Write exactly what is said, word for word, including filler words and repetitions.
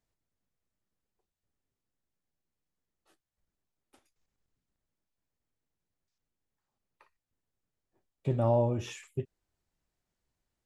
Genau, ich